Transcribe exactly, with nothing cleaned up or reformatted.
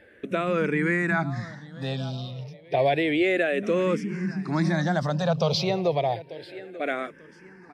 de Rivera, del Tabaré Viera, de todos, como dicen allá en la frontera, torciendo para, para